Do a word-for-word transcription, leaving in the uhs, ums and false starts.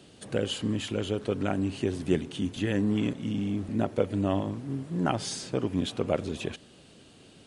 Też myślę, że to dla nich jest wielki dzień i na pewno nas również to bardzo cieszy.